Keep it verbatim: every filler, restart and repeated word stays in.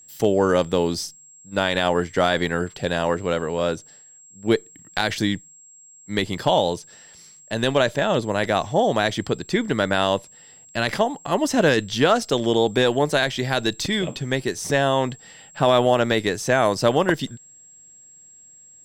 four of those nine hours driving or ten hours, whatever it was, with actually making calls. And then what I found is when I got home, I actually put the tube to my mouth, and I come, almost had to adjust a little bit once I actually had the tube to make it sound how I want to make it sound. So I wonder if you...